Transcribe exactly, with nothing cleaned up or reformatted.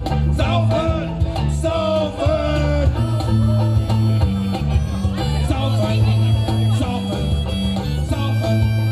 Saufen! Saufen! Saufen! Saufen! Saufen!